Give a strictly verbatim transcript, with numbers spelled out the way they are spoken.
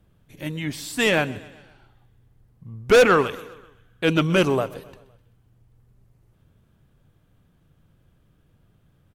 and you sinned bitterly in the middle of it.